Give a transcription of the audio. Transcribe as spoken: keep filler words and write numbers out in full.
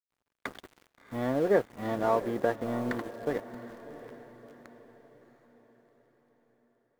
And there we go. And I'll be back in just a second.